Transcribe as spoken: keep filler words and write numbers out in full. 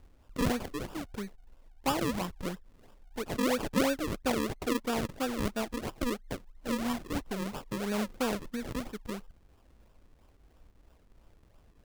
He makes me happy, very happy. It's the most nervous days people are telling me about this horse, and half looking when I'm first with visitors.